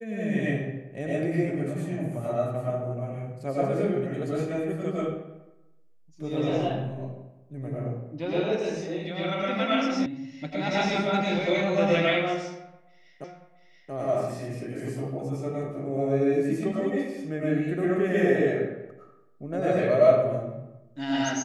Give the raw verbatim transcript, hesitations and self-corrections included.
en dije, muchísimo para trabajar, bueno, saber de películas sí las disfruto, Sí, o sea, pero no, dime, claro. yo, Yo desde, sí, yo realmente Marvel sí. Más que Más nada que sí nada soy soy fan fan del del juego juego de de The Rivals. Rivals. Ah, sí, sí, sé que son famosas, son como de cinco cómics, me vi creo que una de Batman. Ah,